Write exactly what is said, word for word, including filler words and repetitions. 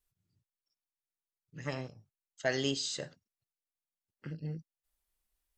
Eh, fallisce. Mm, mm.